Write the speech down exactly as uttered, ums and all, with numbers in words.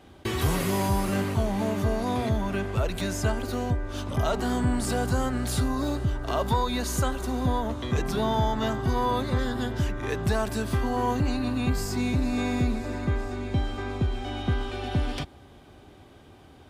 دوباره آواره برگ زرد و قدم زدن تو هوای سرد و ادامه های یه درد پاییزی.